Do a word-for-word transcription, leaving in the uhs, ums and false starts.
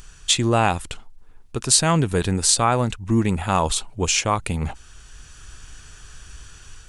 She laughed, but the sound of it in the silent, brooding house was shocking.